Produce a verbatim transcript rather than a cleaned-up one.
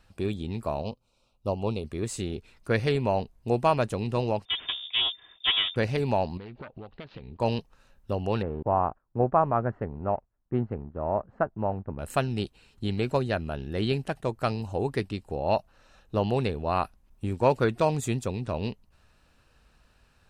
表演講。羅姆尼表示，佢希望奧巴馬總統獲，佢希望美國獲得成功。羅姆尼話，奧巴馬嘅承諾變成咗失望同埋分裂，而美國人民理應得到更好嘅結果。羅姆尼話，如果佢當選總統，